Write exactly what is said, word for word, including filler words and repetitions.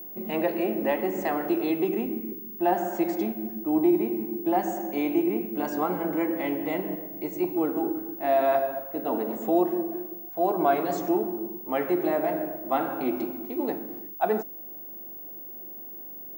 angle A, that is seventy-eight degree plus sixty-two degree plus a degree plus one hundred ten is equal to कितना हो गया जी four four minus two multiply by one eighty. ठीक हो गया। अब